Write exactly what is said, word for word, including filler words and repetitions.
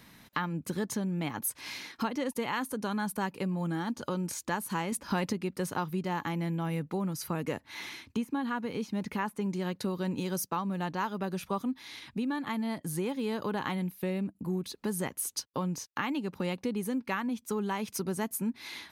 Am dritten März. Heute ist der erste Donnerstag im Monat und das heißt, heute gibt es auch wieder eine neue Bonusfolge. Diesmal habe ich mit Castingdirektorin Iris Baumüller darüber gesprochen, wie man eine Serie oder einen Film gut besetzt. Und einige Projekte, die sind gar nicht so leicht zu besetzen.